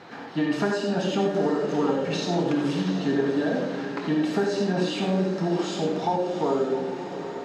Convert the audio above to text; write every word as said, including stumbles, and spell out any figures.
Il y a une fascination pour, pour la puissance de vie qu'est la bière, il y a une fascination pour son propre